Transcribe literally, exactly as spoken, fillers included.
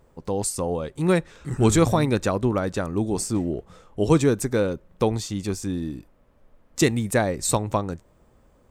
我都收哎、欸，因为我觉得换一个角度来讲，如果是我，我会觉得这个东西就是建立在双方的